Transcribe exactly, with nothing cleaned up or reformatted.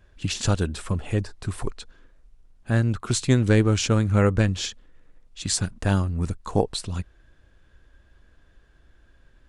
He shuddered from head to foot, and Christian Weber showing her a bench, she sat down with a corpse-like